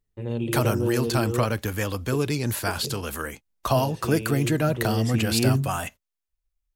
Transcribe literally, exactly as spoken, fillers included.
Count on real-time product availability and fast delivery. Call, click Grainger dot com, or just stop by.